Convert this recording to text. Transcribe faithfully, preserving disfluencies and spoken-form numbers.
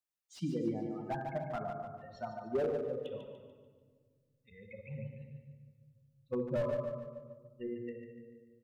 Siberiano, Alaska, Palacio, Samuel de Ocho, eh, creo que es este, Soy desde